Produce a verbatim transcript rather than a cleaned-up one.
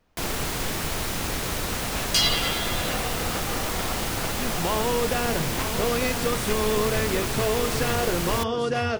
مادرم توی تو سوره کوثر مادر